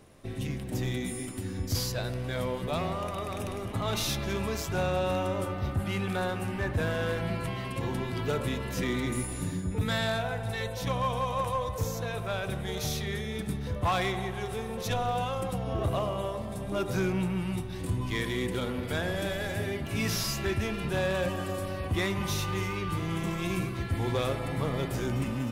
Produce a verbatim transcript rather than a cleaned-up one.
Gitti senle olan aşkımızda, bilmem neden burada bitti. Meğer ne çok severmişim, ayrılınca anladım. Geri dönmek istedim de gençliğimi bulamadım.